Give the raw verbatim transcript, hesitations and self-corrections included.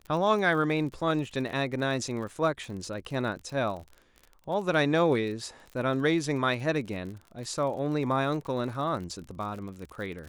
How long I remained plunged in agonizing reflections, I cannot tell. All that I know is that on raising my head again, I saw only my uncle and Hans at the bottom of the crater.